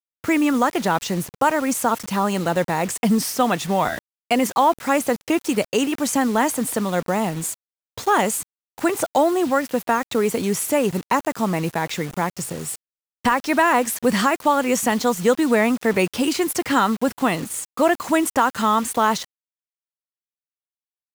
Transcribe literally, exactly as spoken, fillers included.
premium luggage options, buttery soft Italian leather bags, and so much more. And is all priced at fifty to eighty percent less than similar brands. Plus, Quince only works with factories that use safe and ethical manufacturing practices. Pack your bags with high-quality essentials you'll be wearing for vacations to come with Quince. Go to quince dot com slash